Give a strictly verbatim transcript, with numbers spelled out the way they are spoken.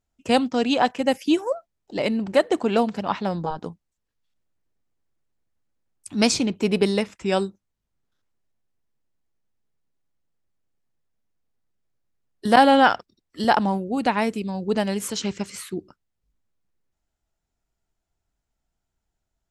كام طريقة كده فيهم، لأن بجد كلهم كانوا أحلى من بعضهم. ماشي، نبتدي بالليفت يلا. لا لا لا، لا موجود عادي، موجود، أنا لسه شايفاه في السوق.